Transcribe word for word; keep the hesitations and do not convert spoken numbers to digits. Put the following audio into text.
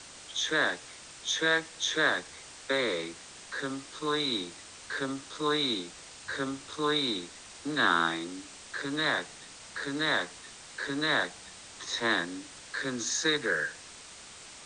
check, check, check. eight, complete, complete, complete. nine, connect, connect, connect. ten, consider.